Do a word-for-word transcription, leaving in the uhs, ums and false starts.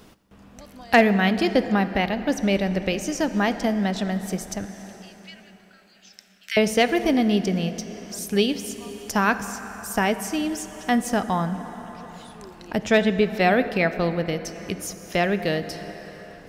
I remind you that my pattern was made on the basis of my ten measurement system. There is everything I need in it: sleeves, tucks, side seams, and so on. I try to be very careful with it, it's very good.